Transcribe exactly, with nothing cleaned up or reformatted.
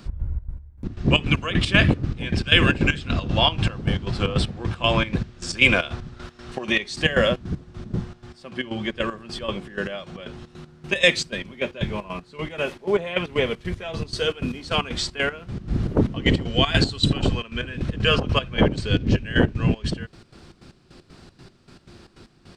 Welcome to Brake Check, and today we're introducing a long-term vehicle to us we're calling Xena. For the Xterra, some people will get that reference, y'all can figure it out, but the X theme, we got that going on. So we got a, what we have is we have a two thousand seven Nissan Xterra. I'll get you why it's so special in a minute. It does look like maybe just a generic normal Xterra.